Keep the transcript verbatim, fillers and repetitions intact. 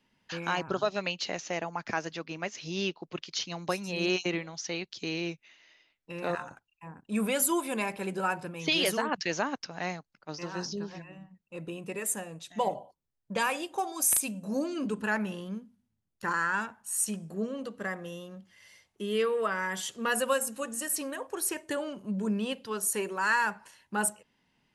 É. Ai, provavelmente essa era uma casa de alguém mais rico, porque tinha um Sim. banheiro e não sei o quê. É, Então, é. E o Vesúvio, né? Aquele do lado também, sim, Vesúvio. exato, exato. É, por causa do É, então Vesúvio. é, é bem interessante. É. Bom, daí como segundo para mim, tá? Segundo para mim, eu acho. Mas eu vou, vou dizer assim, não por ser tão bonito, sei lá, mas